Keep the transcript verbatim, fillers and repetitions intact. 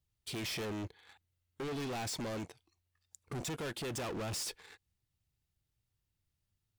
vacation early last month. We took our kids out west